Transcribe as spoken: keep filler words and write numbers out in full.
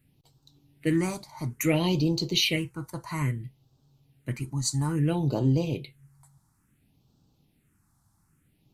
The lead had dried into the shape of the pan, but it was no longer lead.